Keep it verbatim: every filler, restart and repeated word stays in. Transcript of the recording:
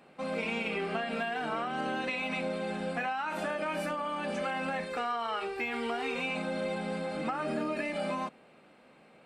मनहारिणी रास रसोज्वल कांतिमयी मधुर